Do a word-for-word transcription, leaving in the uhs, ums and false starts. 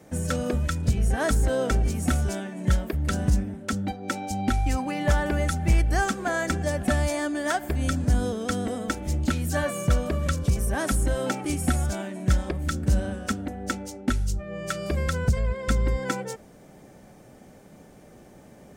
So Jesus, so the Son of God. You will always be the man that I am loving. Oh, Jesus, so Jesus, so the Son of God.